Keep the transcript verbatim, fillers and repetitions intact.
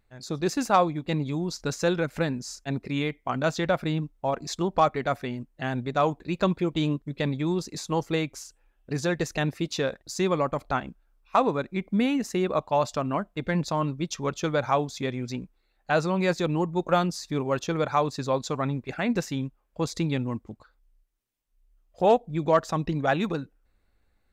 And so this is how you can use the cell reference and create pandas data frame or snowpark data frame. And without recomputing, you can use Snowflake's result scan feature, save a lot of time. However, it may save a cost or not, depends on which virtual warehouse you are using. As long as your notebook runs, your virtual warehouse is also running behind the scene, hosting your notebook. Hope you got something valuable